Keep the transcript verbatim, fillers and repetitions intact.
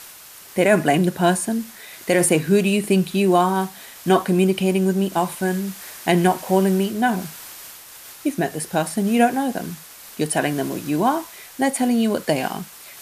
They don't blame the person. They don't say, who do you think you are, not communicating with me often and not calling me? No. You've met this person, you don't know them. You're telling them what you are, and they're telling you what they are.